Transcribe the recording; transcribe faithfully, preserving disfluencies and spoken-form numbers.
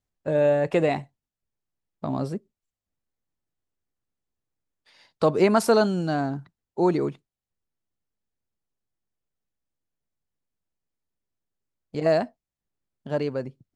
آه كده يعني. فاهم قصدي؟ طب ايه مثلا؟ آه، قولي قولي. ياه، غريبة دي.